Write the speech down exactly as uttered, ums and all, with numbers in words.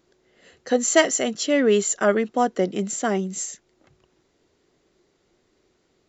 concepts and theories are important in science